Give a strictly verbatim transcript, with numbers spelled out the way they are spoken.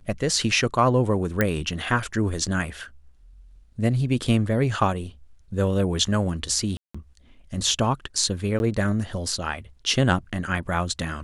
At this he shook all over with rage and half drew his knife. Then he became very haughty, though there was no one to see him, and stalked severely down the hillside, chin up and eyebrows down.